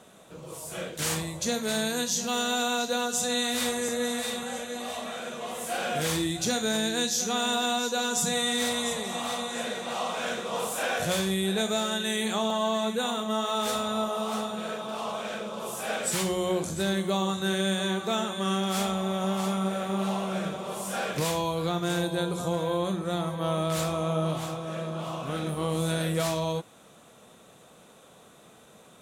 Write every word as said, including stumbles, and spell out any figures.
ای که به عشقت هستی، ای که به عشقت هستی، خیلی بنی آدم سوختگان غم، با غم دل خرم